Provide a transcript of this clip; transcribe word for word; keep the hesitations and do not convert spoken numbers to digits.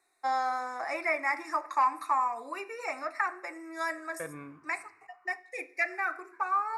เออไอ้ไรนะที่เขาคล้องคออุ้ยพี่เห็นเขาทำเป็นเงินมาเป็นแม็กแม็กติดกันนะคุณปอ